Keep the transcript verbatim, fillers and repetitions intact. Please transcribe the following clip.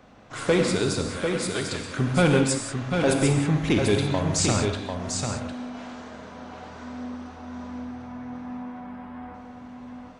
Faces and faces of components has been completed on site. On site.